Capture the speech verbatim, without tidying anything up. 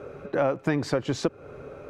uh, things such as